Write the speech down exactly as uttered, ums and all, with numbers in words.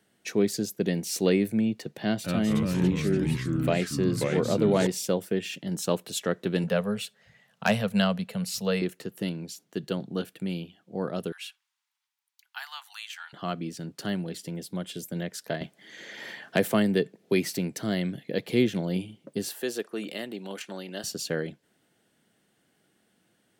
choices that enslave me to pastimes, pastimes leisures, leisures, vices, vices, or otherwise selfish and self-destructive endeavors, I have now become slave to things that don't lift me or others. I love leisure and hobbies and time wasting as much as the next guy. I find that wasting time occasionally is physically and emotionally necessary.